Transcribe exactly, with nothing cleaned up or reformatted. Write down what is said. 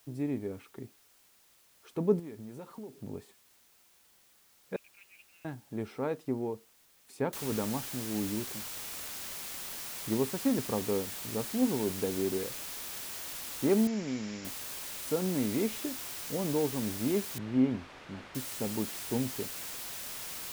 деревяшкой, чтобы дверь не захлопнулась. Это, конечно, лишает его всякого домашнего уюта. Его соседи, правда, заслуживают доверия. Тем не менее, ценные вещи он должен весь день носить с собой в сумке.